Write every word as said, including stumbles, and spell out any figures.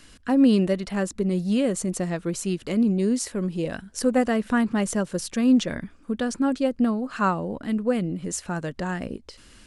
I mean that it has been a year since I have received any news from here, so that I find myself a stranger, who does not yet know how and when his father died.